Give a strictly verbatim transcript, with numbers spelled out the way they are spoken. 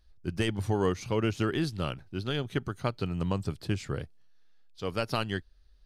the day before Rosh Chodesh, there is none. There's no Yom Kippur Katan in the month of Tishrei. So if that's on your